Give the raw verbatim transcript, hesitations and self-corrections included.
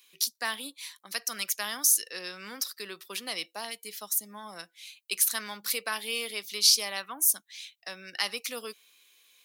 quittes Paris, en fait, ton expérience euh, montre que le projet n'avait pas été forcément euh, extrêmement préparé, réfléchi à l'avance. Euh, avec le recul,